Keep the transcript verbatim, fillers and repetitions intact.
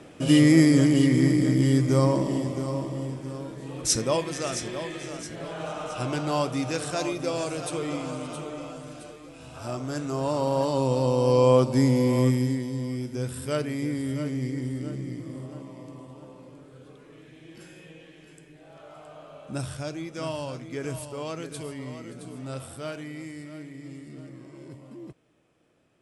صدا بزن همه نادیده خریدار تویی، همه نادیده خرید نه خریدار گرفتار تویی، نه خرید